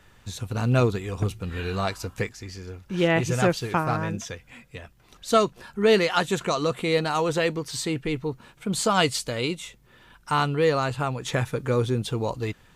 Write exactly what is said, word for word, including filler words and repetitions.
Stuff. And I know that your husband really likes the Pixies. He's, a, yeah, he's, he's an absolute fan. fan, isn't he? Yeah. So, really, I just got lucky and I was able to see people from side stage and realise how much effort goes into what the